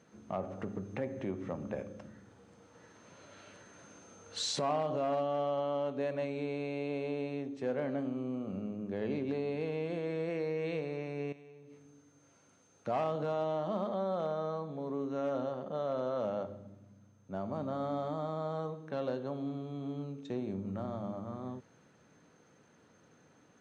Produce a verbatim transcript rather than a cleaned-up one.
or to protect you from death. சாகாதனையே சரணங்களிலே Taha முருகா நமனார் கலகம் செய்யும் நான்